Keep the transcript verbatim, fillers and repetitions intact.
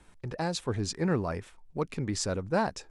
And as for his inner life, what can be said of that?